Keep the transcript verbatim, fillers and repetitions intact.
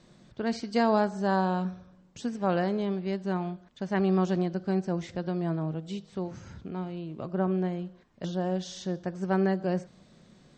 która się działa za przyzwoleniem, wiedzą, czasami może nie do końca uświadomioną rodziców, no i ogromnej rzeszy tak zwanego